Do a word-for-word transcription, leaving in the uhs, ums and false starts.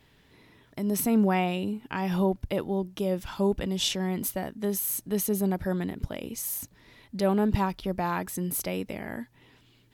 In the same way, I hope it will give hope and assurance that this this isn't a permanent place. Don't unpack your bags and stay there.